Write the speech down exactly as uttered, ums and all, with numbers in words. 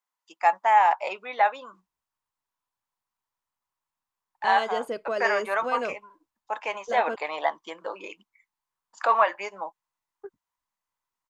que canta Avril Lavigne. Ah, ya Ajá, sé cuál pero es. lloro Bueno, porque, porque ni sé, la con- porque ni la entiendo bien. Es como el ritmo.